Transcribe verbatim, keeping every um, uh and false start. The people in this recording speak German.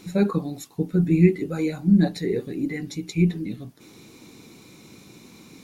Bevölkerungsgruppe behielt über Jahrhunderte ihre Identität und ihre